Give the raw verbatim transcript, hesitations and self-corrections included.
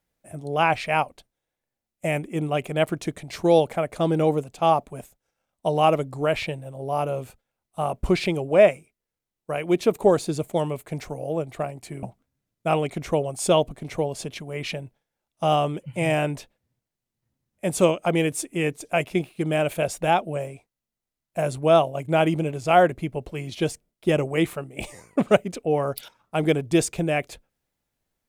and lash out. And in like an effort to control, kind of coming over the top with a lot of aggression and a lot of uh, pushing away, right? Which, of course, is a form of control and trying to not only control oneself, but control a situation. Um, mm-hmm. And and so, I mean, it's it's. I think it can manifest that way as well. Like not even a desire to people please, just get away from me, right? Or I'm going to disconnect